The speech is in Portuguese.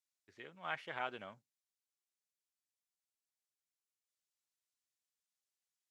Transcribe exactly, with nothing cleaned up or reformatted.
Eu não acho errado não.